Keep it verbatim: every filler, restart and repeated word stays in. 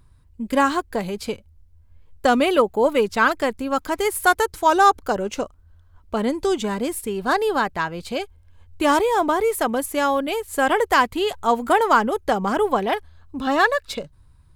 ગ્રાહક કહે છે, તમે લોકો વેચાણ કરતી વખતે સતત ફોલો અપ કરો છો, પરંતુ જ્યારે સેવાની વાત આવે છે, ત્યારે અમારી સમસ્યાઓને સરળતાથી અવગણવાનું તમારું વલણ ભયાનક છે.